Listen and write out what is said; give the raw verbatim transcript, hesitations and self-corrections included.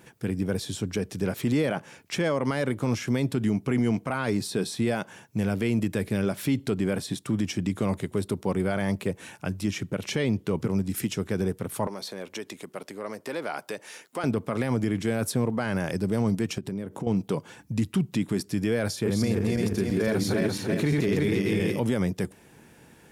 per i diversi soggetti della filiera. C'è ormai il riconoscimento di un premium price sia nella vendita che nell'affitto. Diversi studi ci dicono che questo può arrivare anche al dieci per cento per un edificio che ha delle performance energetiche particolarmente elevate. Quando parliamo di rigenerazione urbana e dobbiamo invece tener conto di tutti questi diversi elementi, questi diversi criteri, ovviamente